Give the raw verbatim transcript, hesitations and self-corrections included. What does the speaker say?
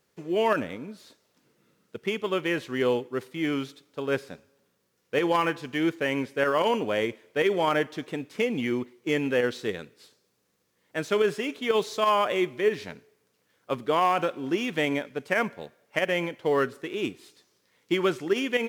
warnings, the people of Israel refused to listen. They wanted to do things their own way. They wanted to continue in their sins. And so Ezekiel saw a vision of God leaving the temple, heading towards the east. He was leaving